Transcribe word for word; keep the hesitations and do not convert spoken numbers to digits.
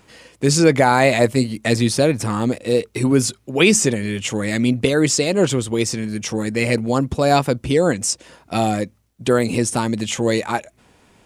This is a guy, I think, as you said, Tom, it, who was wasted in Detroit. I mean, Barry Sanders was wasted in Detroit. They had one playoff appearance uh, during his time in Detroit. I,